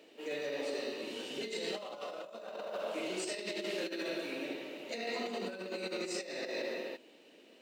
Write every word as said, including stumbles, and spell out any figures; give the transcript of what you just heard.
che abbiamo sentito. Invece no, la parola che ti senti tutte le mattine è appunto un bambino che sente.